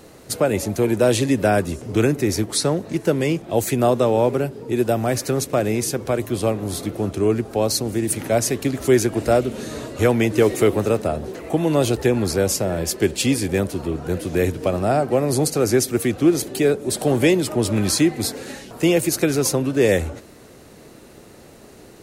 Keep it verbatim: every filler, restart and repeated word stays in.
Transparência, então ele dá agilidade durante a execução e também ao final da obra ele dá mais transparência para que os órgãos de controle possam verificar se aquilo que foi executado realmente é o que foi contratado. Como nós já temos essa expertise dentro do, dentro do D R do Paraná, agora nós vamos trazer as prefeituras, porque os convênios com os municípios têm a fiscalização do D R.